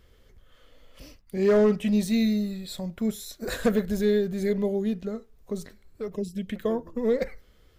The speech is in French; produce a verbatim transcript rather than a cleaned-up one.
Et en Tunisie, ils sont tous avec des, des hémorroïdes, là, à cause, à cause du piquant. Ouais.